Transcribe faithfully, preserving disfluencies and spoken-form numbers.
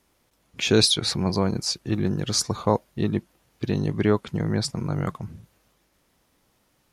К счастию, самозванец или не расслыхал, или пренебрёг неуместным намёком.